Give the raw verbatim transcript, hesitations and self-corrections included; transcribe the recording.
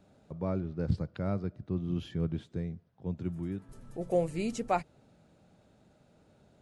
Trabalhos desta casa que todos os senhores têm contribuído. O convite para